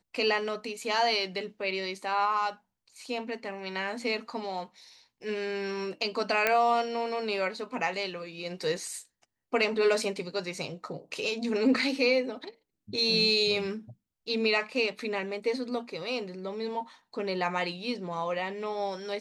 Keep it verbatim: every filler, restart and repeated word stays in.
que la noticia de del periodista siempre termina en ser como, mm, encontraron un universo paralelo y entonces, por ejemplo, los científicos dicen como que yo nunca dije eso. Sí, Y, sí. y mira que finalmente eso es lo que ven, es lo mismo con el amarillismo. Ahora no, no